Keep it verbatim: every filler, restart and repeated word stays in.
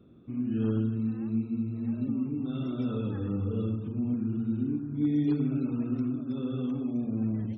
جنات الفردوس